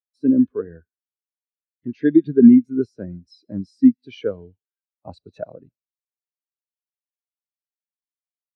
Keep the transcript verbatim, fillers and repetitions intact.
Listen in prayer, contribute to the needs of the saints, and seek to show hospitality.